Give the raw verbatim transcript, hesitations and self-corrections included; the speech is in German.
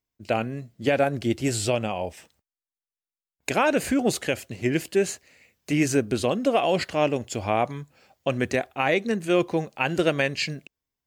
dann, ja, dann geht die Sonne auf. Gerade Führungskräften hilft es, diese besondere Ausstrahlung zu haben und mit der eigenen Wirkung andere Menschen